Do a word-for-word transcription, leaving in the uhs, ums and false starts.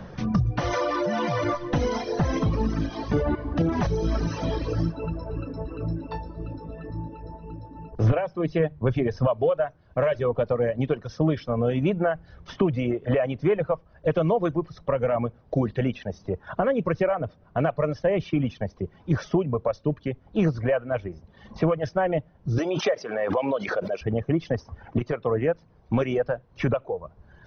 Здравствуйте, в эфире «Свобода», радио, которое не только слышно, но и видно. В студии Леонид Велихов. Это новый выпуск программы «Культ личности». Она не про тиранов, она про настоящие личности, их судьбы, поступки, их взгляды на жизнь. Сегодня с нами замечательная во многих отношениях личность, литературовед Мариэтта Чудакова.